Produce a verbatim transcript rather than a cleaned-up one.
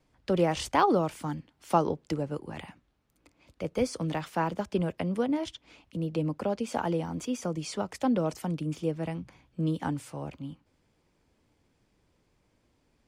tot die herstel daarvan val op dowe ore. Dit is onregverdig teenoor inwoners en die Demokratiese Alliansie sal die swak standaard van dienslewering nie aanvaar nie.